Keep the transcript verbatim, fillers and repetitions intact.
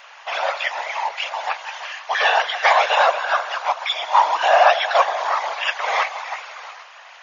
أولئك على هدى من ربهم وأولئك هم المفلحون.